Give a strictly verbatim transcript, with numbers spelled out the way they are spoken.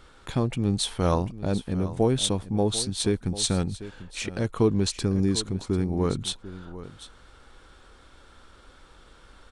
countenance fell, and in a voice of most sincere concern, she echoed Miss Tilney's concluding words.